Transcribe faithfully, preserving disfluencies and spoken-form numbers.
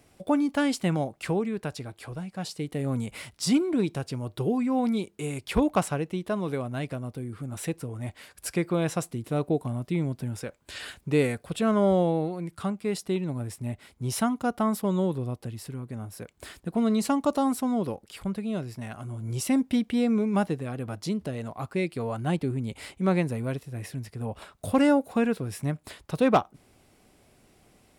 ここに対しても恐竜たちが巨大化していたように、人類たちも同様に、えー、強化されていたのではないかなというふうな説をね、付け加えさせていただこうかなというふうに思っております。で、こちらの関係しているのがですね、二酸化炭素濃度だったりするわけなんです。で、この二酸化炭素濃度、基本的にはですね、あの にせんピーピーエム までであれば人体への悪影響はないというふうに今現在言われてたりするんですけど、これを超えるとですね、例えば